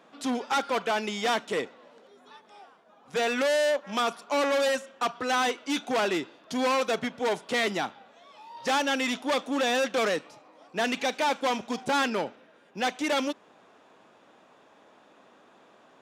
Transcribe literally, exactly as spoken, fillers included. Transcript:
tu ako ndani yake. The law must always apply equally to all the people of Kenya. Jana nilikuwa kule Eldoret na nikakaa kwa mkutano na kila mtu